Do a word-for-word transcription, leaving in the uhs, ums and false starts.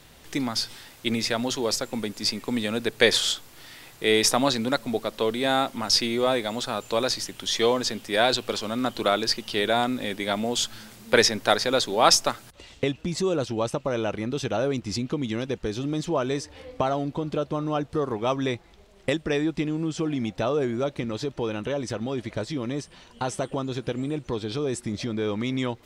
Iniciamos subasta con veinticinco millones de pesos. Eh, estamos haciendo una convocatoria masiva, digamos, a todas las instituciones, entidades o personas naturales que quieran, eh, digamos, presentarse a la subasta. El piso de la subasta para el arriendo será de veinticinco millones de pesos mensuales para un contrato anual prorrogable. El predio tiene un uso limitado debido a que no se podrán realizar modificaciones hasta cuando se termine el proceso de extinción de dominio.